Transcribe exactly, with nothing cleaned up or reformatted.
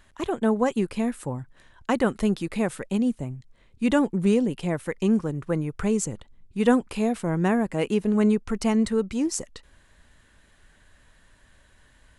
I don't know what you care for. I don't think you care for anything. You don't really care for England when you praise it. You don't care for America even when you pretend to abuse it.